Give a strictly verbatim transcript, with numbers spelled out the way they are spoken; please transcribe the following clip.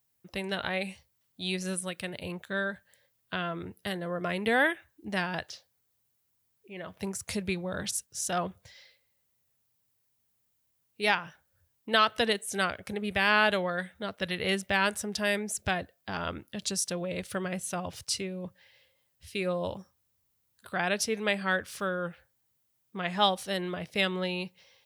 something that I use as like an anchor um, and a reminder that, you know, things could be worse. So yeah, not that it's not going to be bad or not that it is bad sometimes, but um, it's just a way for myself to feel gratitude in my heart for my health and my family